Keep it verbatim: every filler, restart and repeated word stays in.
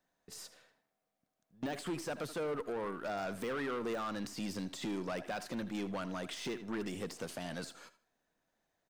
next week's episode or uh, very early on in season two, like that's going to be when like shit really hits the fan. Is